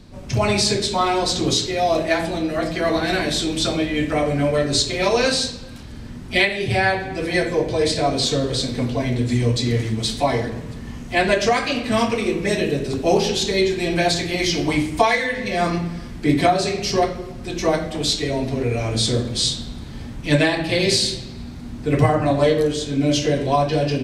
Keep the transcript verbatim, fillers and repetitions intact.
twenty-six miles to a scale at Eflin, North Carolina. I assume some of you probably know where the scale is. And he had the vehicle placed out of service and complained to D O T and he was fired. And the trucking company admitted at the OSHA stage of the investigation, we fired him because he trucked the truck to a scale and put it out of service. In that case, the Department of Labor's administrative law judge